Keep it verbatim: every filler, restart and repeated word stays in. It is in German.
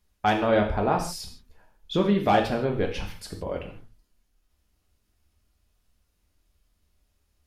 ein neuer Palast sowie weitere Wirtschaftsgebäude.